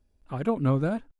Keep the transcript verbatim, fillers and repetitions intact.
I don't know that.